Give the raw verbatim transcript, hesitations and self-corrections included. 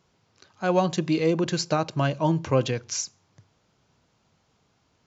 I want to be able to start my own projects.